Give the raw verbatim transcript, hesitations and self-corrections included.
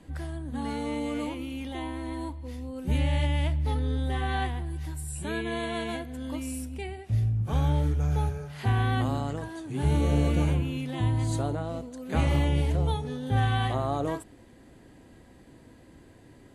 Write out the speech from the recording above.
Leila, Leila, sanat koske, Malot viedä, sanat kautta, malot